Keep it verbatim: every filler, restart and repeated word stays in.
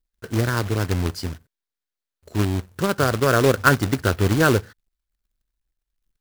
era adulat de mulțime. Cu toată ardoarea lor antidictatorială,